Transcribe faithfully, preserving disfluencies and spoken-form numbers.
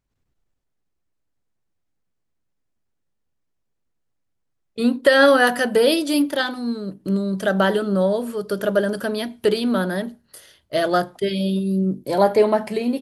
Então, eu acabei de entrar num, num trabalho novo, estou trabalhando com a minha prima, né? Ela tem, ela tem uma clínica.